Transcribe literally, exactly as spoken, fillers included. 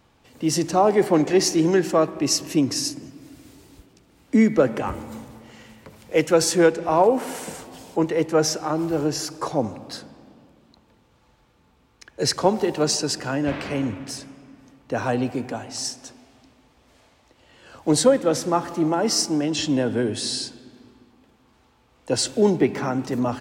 Diese Tage von Christi Himmelfahrt bis Pfingsten. Übergang. Etwas hört auf und etwas anderes kommt. Es kommt etwas, das keiner kennt, der Heilige Geist. Und so etwas macht die meisten Menschen nervös. Das Unbekannte macht